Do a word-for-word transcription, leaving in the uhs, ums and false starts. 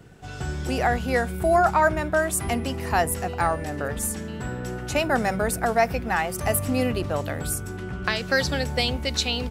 We are here for our members and because of our members. Chamber members are recognized as community builders. I first want to thank the Chamber